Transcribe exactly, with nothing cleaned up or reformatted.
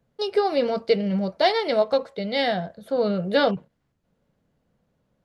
に興味持ってるのにもったいないね、若くてね。そう、じゃあ、